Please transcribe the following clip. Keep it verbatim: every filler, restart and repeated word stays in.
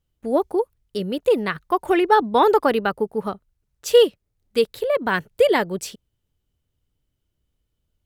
ପୁଅକୁ ଏମିତି ନାକ ଖୋଳିବା ବନ୍ଦ କରିବାକୁ କୁହ। ଛି, ଦେଖିଲେ ବାନ୍ତି ଲାଗୁଛି।